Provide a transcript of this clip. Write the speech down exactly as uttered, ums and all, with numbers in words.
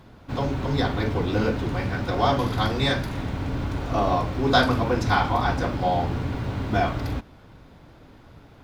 ต้องต้องอยากได้ผลเลิศถูกไหมฮะแต่ว่าบางครั้งเนี่ยผู้ใต้บังคับบัญชาเขาอาจจะมองแบบ